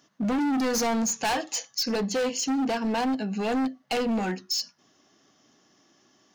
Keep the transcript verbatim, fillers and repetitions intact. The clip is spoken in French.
Bundesanstalt sous la direction d'Hermann von Helmholtz.